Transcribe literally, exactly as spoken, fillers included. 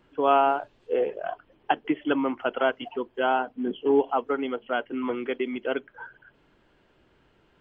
አዲስ ለመንፈጥራት ኢትዮጵያ ንጹህ አብረን የመስራትን መንገድ የሚጠርግ